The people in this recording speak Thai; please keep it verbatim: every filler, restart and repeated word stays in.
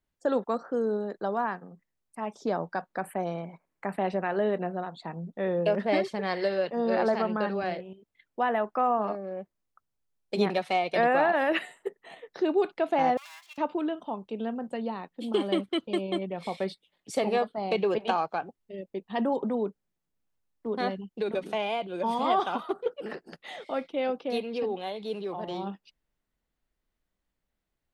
สรุปก็คือระหว่างชาเขียวกับกาแฟกาแฟชนะเลิศนะสำหรับฉันเออ กาแฟชนะเลิ ศเออเอออะไรฉัประมาณนี้นก็ด้วยว่าแล้วก็เออไปเนี่ยกินกาแฟเออ กันดีกว่า คือพูดกาแฟไปถ้าพูดเรื่องของกินแล้วมันจะอยากขึ้นมาเลยโอเคเดี๋ยวขอไปชฉันก็งกาแฟไปดูไปดนิดต่อก่อนเออไปถ้าดูดูดดูดอะฮะไรนะดูดดูดกาแฟดูดอ๋อกาแฟต่อ โอเคโอเคกินอฉันยู่ไงกินอยู่อ๋อพอดี